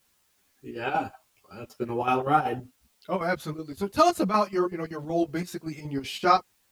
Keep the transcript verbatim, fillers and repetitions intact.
Yeah, well, that's been a wild ride. Oh, absolutely. So tell us about your, you know, your role basically in your shop.